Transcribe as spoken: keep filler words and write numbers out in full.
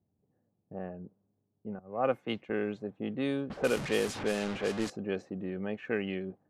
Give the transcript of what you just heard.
And you know, a lot of features, if you do set up J S Bench, I do suggest you do make sure you